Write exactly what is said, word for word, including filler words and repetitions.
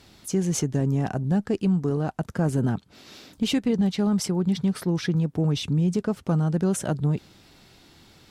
те заседания, однако им было отказано. Еще перед началом сегодняшних слушаний помощь медиков понадобилась одной